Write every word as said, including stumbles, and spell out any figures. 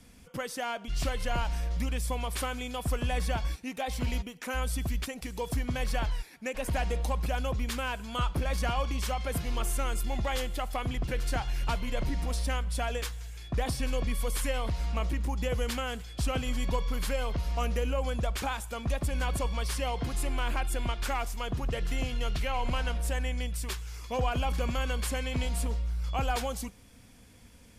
Pressure, I be treasure. Do this for my family, not for leisure. You guys really be clowns if you think you go feel measure. Niggas that they copy, I no be mad, my pleasure. All these rappers be my sons. Mumbai and your family picture. I be the people's champ, Charlie. That shit no be for sale. My people they remind, surely we go prevail. On the low in the past, I'm getting out of my shell. Putting my hats in my crafts, might put the D in your girl. Man, I'm turning into. Oh, I love the man I'm turning into. All I want to